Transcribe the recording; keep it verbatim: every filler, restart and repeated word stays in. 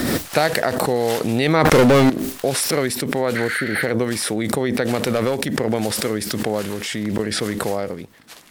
tak ako nemá problém ostro vystupovať voči Richardovi Sulíkovi, tak má teda veľký problém ostro vystupovať voči Borisovi Kollárovi.